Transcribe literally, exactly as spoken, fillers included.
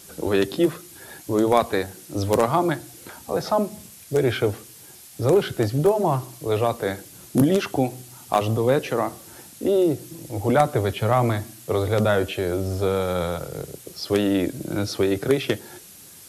вояків, воювати з ворогами, але сам вирішив залишитись вдома, лежати у ліжку аж до вечора і гуляти вечорами, розглядаючи з своєї, своєї криші